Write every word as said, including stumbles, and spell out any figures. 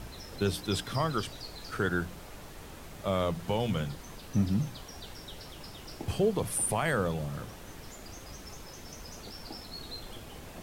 this this Congress critter, uh, Bowman, mm-hmm. pulled a fire alarm.